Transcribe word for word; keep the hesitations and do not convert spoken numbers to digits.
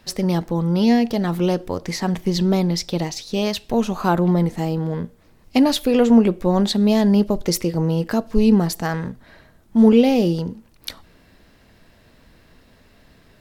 στην Ιαπωνία και να βλέπω τις ανθισμένες κερασιές, πόσο χαρούμενοι θα ήμουν. Ένας φίλος μου λοιπόν σε μια ανύποπτη στιγμή, κάπου ήμασταν, μου λέει